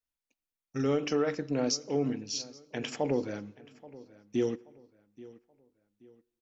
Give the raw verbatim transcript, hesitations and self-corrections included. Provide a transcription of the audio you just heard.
Learn to recognize omens and follow them. The old